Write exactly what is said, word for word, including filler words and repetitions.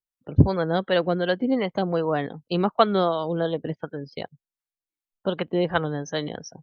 Profundo, ¿no? Pero cuando lo tienen está muy bueno. Y más cuando uno le presta atención, porque te dejan una enseñanza.